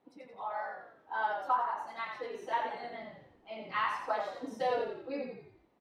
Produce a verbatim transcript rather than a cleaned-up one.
to our uh, class and actually sat in and, and asked questions. So we